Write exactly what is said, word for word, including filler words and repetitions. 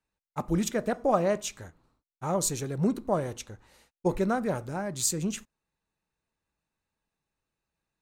A política é até poética, tá? Ou seja, ela é muito poética. Porque, na verdade, se a gente